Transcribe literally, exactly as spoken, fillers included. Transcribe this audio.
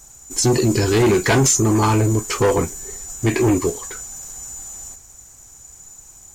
sind in der Regel ganz normale Motoren mit Unwucht.